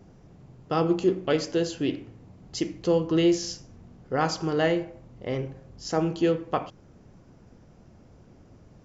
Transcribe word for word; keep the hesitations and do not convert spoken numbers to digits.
Barbecued Oysters with Chipotle Glaze Ras Malai and Samgyeopsal